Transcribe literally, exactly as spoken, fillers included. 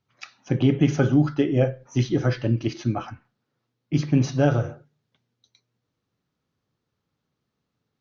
Vergeblich versuchte er, sich ihr verständlich zu machen: »Ich bin Sverre.«